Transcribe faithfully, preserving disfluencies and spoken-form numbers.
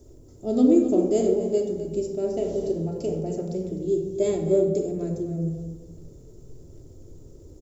Or normally from there they walk there to Bugis Plus, then I go to the market and buy something to eat. Then I go and take M R T home.